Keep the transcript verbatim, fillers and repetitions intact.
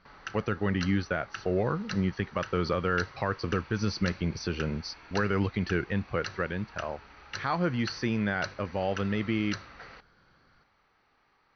what they're going to use that for, and you think about those other parts of their business making decisions where they're looking to input threat intel, how have you seen that evolve? And maybe